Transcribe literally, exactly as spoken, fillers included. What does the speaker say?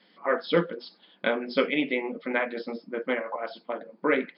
hard surface. Um, so anything from that distance that's made out of glass is probably going to break.